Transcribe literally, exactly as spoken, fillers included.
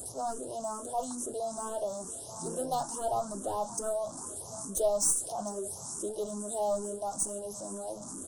you know, I'm petty for doing that, or give them that pat on the back. Don't just kind of think it in your head and not say anything. Like,